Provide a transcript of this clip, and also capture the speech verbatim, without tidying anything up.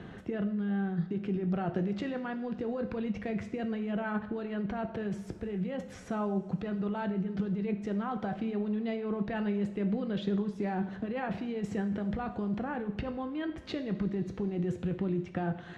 externă echilibrată. De cele mai multe ori politica externă era orientată spre vest sau cu pendulare dintr-o direcție în alta, fie Uniunea Europeană este bună și Rusia rea, fie se întâmpla contrariu. Pe moment, ce ne puteți spune despre politica